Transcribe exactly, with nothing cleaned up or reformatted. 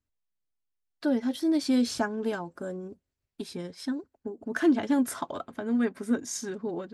对，它就是那些香料跟一些香，我我看起来像草了，反正我也不是很识货，我就